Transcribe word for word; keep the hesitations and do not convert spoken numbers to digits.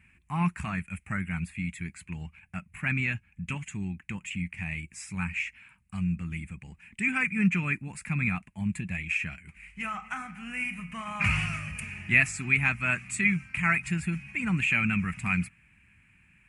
archive of programmes for you to explore at premier.org.uk slash unbelievable. Do hope you enjoy what's coming up on today's show. You're unbelievable. Yes, we have uh, two characters who have been on the show a number of times